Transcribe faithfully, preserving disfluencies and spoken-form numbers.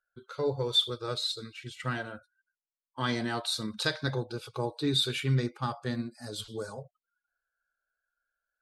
co-host with us, and she's trying to iron out some technical difficulties, so she may pop in as well.